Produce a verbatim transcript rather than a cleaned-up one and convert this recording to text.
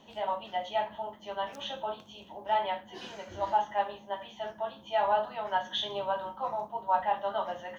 Wideo widać, jak funkcjonariusze policji w ubraniach cywilnych z opaskami z napisem Policja ładują na skrzynię ładunkową pudła kartonowe z